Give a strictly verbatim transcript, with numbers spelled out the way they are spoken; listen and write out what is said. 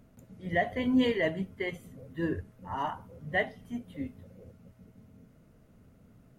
Il atteignait la vitesse de à d'altitude.